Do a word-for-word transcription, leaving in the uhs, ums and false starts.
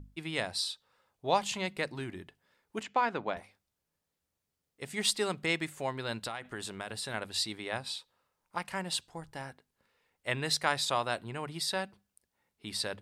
T V S, watching it get looted, which, by the way, if you're stealing baby formula and diapers and medicine out of a C V S, I kind of support that. And this guy saw that, and you know what he said? He said,